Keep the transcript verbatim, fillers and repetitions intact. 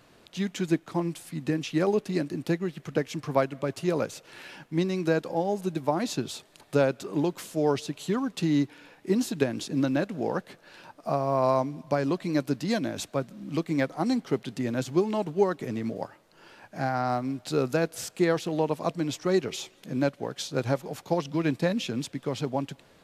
due to the confidentiality and integrity protection provided by T L S, meaning that all the devices that look for security incidents in the network um, by looking at the D N S, by looking at unencrypted D N S, will not work anymore. And uh, that scares a lot of administrators in networks that have, of course, good intentions because they want to